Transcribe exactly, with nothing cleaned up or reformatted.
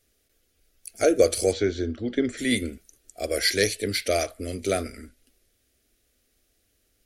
Albatrosse sind gut im Fliegen, aber schlecht im Starten und Landen.